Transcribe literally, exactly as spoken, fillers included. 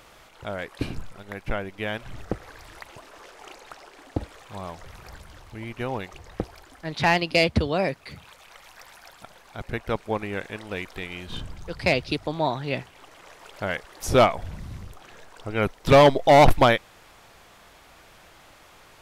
Alright, I'm gonna try it again. Wow. What are you doing? I'm trying to get it to work. I picked up one of your inlay thingies. Okay, keep them all here. Alright, so I'm gonna throw them off my